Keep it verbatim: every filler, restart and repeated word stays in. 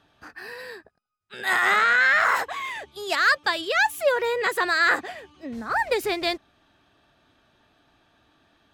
あー、やっぱ嫌っすよレンナ様。なんで宣伝